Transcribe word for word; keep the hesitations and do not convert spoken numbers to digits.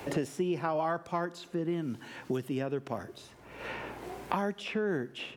to see how our parts fit in with the other parts. Our church